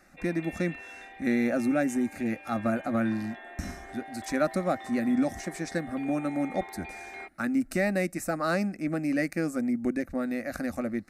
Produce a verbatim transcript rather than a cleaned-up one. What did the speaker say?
לפי הדיווחים, אז אולי זה יקרה, אבל, אבל זאת שאלה טובה, כי אני לא חושב שיש להם המון המון אופציות. אני כן הייתי שם עין, אם אני לייקרס, אני בודק מה אני, איך אני יכול להביא את